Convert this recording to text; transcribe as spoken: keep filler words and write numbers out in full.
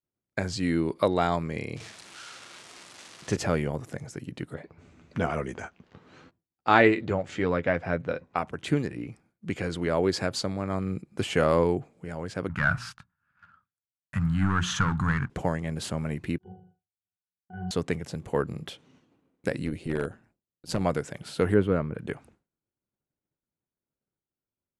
as you allow me to tell you all the things that you do great. No, I don't need that. I don't feel like I've had the opportunity because we always have someone on the show. We always have a guest. And you are so great at pouring into so many people. So I think it's important that you hear some other things. So here's what I'm going to do.